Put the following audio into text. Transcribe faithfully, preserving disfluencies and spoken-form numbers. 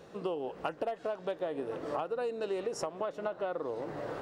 ಒಂದು ಅಟ್ರಾಕ್ಟ್ ಆಗಬೇಕಾಗಿದೆ. ಅದರ ಹಿನ್ನೆಲೆಯಲ್ಲಿ ಸಂಭಾಷಣಾಕಾರರು